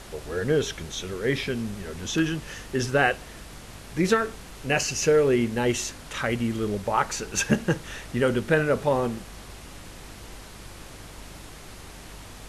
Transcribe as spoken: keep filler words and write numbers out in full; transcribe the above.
awareness, consideration, you know, decision, is that these aren't necessarily nice, tidy little boxes. You know, depending upon